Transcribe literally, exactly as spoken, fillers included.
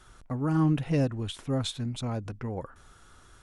A round head was thrust inside the door.